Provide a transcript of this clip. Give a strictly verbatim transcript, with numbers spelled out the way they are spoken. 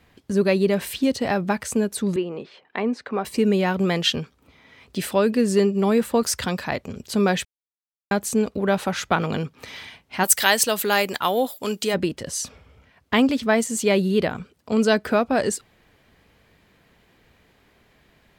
Sogar jeder vierte Erwachsene zu wenig. eins Komma vier Milliarden Menschen. Die Folge sind neue Volkskrankheiten, zum Beispiel Herzen oder Verspannungen. Herz-Kreislauf-Leiden auch und Diabetes. Eigentlich weiß es ja jeder. Unser Körper ist